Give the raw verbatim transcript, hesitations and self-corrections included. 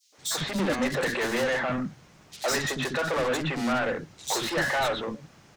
Possibile ammettere che Vehrehan avesse gettato la valigia in mare, così a caso,